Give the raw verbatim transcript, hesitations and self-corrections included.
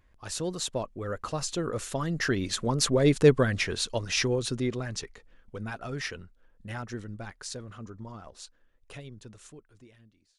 I saw the spot where a cluster of fine trees once waved their branches on the shores of the Atlantic when that ocean, now driven back seven hundred miles, came to the foot of the Andes.